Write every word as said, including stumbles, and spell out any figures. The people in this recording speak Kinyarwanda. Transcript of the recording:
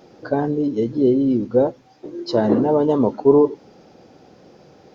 kandi yagiye yibwa cyane n'abanyamakuru